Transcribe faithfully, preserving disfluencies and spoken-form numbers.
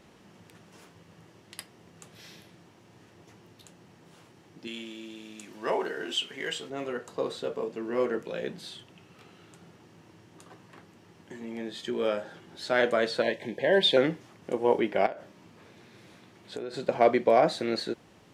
The rotors, here's another close-up of the rotor blades. And you can just do a side-by-side comparison of what we got. So this is the Hobby Boss, and this is